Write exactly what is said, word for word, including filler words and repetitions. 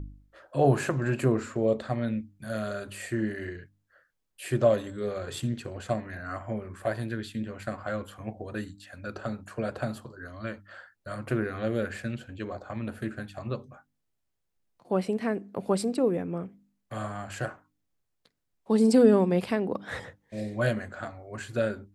哦，是不是就是说他们呃去去到一个星球上面，然后发现这个星球上还有存活的以前的探出来探索的人类，然后这个人类为了生存就把他们的飞船抢走了。火星探火星救援吗？啊、是啊，火星救援我没看过。我我也没看过，我是在